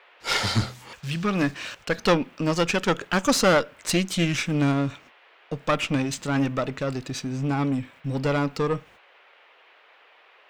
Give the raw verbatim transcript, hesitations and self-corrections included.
Výborne. Takto na začiatok, ako sa cítiš na opačnej strane barikády? Ty si známy moderátor.